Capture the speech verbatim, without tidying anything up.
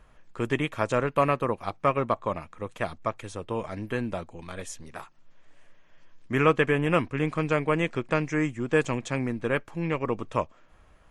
그들이 가자를 떠나도록 압박을 받거나 그렇게 압박해서도 안 된다고 말했습니다. 밀러 대변인은 블링컨 장관이 극단주의 유대 정착민들의 폭력으로부터